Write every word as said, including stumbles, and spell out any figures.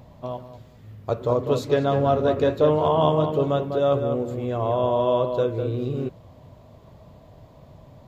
حتى تسكنه أرضك طوعا وتمتعه فيها تبين